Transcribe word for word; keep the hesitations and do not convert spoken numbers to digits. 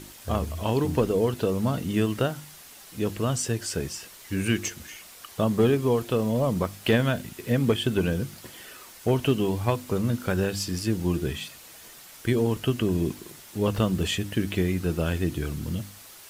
Avrupa'da ortalama yılda yapılan seks sayısı yüz üçmüş. Lan böyle bir ortalama var mı? Bak gene en başa dönelim. Orta Doğu halklarının kadersizliği burada işte. Bir Orta Doğu vatandaşı, Türkiye'yi de dahil ediyorum bunu,